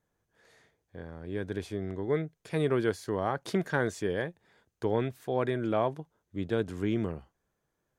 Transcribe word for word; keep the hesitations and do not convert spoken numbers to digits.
어, 이어 들으신 곡은 케니 로저스와 킴 칸스의 Don't Fall in Love with a Dreamer.